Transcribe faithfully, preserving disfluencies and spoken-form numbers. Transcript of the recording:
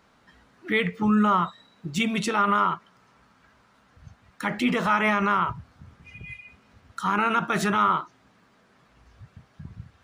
पेट फूलना, जिम चलाना, खट्टी डकारे आना, खाना ना पचना,